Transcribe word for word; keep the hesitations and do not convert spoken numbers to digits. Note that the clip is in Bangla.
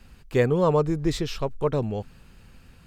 কেন আমাদের দেশের সবকটা ম